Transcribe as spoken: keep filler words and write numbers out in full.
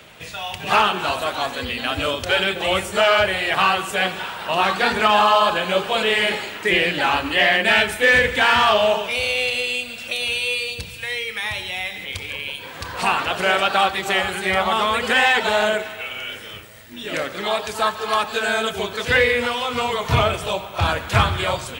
Han la så kanten nubbel ut i snör i halsen, och han kan dra den upp och ner till landjärnens styrka och hink, hink, fly mig en hink. Han har prövat allting sen och ser vad han kräver. Mjölk, tomat, saft och vatten, öl och fotogen och någon förstoppar kan vi också.